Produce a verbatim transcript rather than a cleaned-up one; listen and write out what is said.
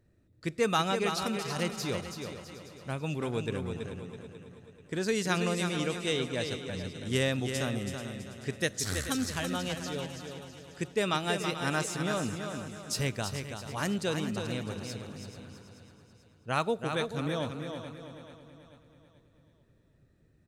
그때 망하기를 참 잘했지요 라고 물어보더라고요. 그래서 이 장로님이 이렇게 얘기하셨다니, 예 목사님, 그때 참 잘 망했지요. 그때 망하지 않았으면 제가 완전히 망해버렸을 겁니다 라고 고백하며